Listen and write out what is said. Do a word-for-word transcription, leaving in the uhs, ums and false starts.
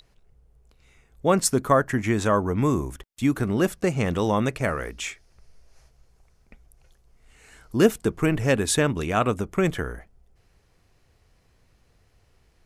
Once the cartridges are removed, you can lift the handle on the carriage. Lift the print head assembly out of the printer.